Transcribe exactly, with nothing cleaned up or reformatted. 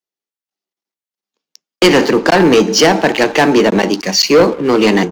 He de trucar al metge perquè el canvi de medicació no li ha anat.